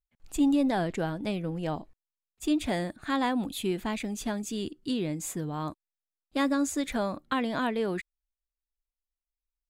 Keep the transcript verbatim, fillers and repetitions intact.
今天的主要内容有：今晨哈莱姆区发生枪击，一人死亡；亚当斯称二零二六